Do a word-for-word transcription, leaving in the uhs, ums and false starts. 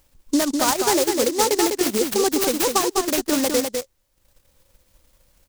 நம் காய்களை வெளிநாடுகளுக்கு ஏற்றுமதி செய்ய வாய்ப்பு கிடைத்துள்ளது.